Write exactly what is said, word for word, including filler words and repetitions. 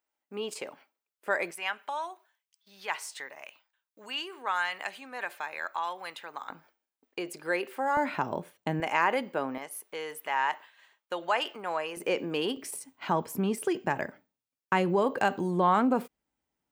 Me too. For example, yesterday, we run a humidifier all winter long. It's great for our health, and the added bonus is that the white noise it makes helps me sleep better. I woke up long before